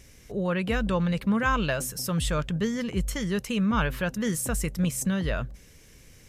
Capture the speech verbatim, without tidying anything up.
Åriga Dominic Morales som kört bil i tio timmar för att visa sitt missnöje.